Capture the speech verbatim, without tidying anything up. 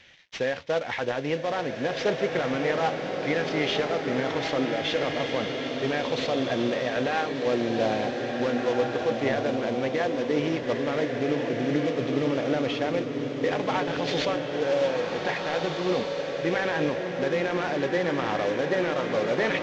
سيختار أحد هذه البرامج. نفس الفكرة، من يرى في نفسه الشغف فيما يخص الشغف عفوا فيما يخص الإعلام والدخول في هذا المجال، لديه برنامج دبلوم الإعلام الشامل بأربعة تخصصات تحت هذا الدبلوم، بمعنى أنه لدينا لدينا مهارة ولدينا رغبة ولدينا